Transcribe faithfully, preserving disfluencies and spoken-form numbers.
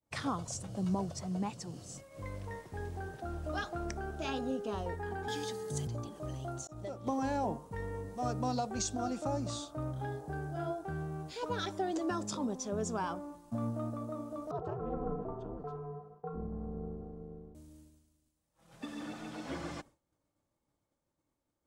cast the molten metals. Well, there you go. A beautiful set of dinner plates. Look, my owl. My, my lovely smiley face. Well, how about I throw in the meltometer as well? I don't really want a meltometer.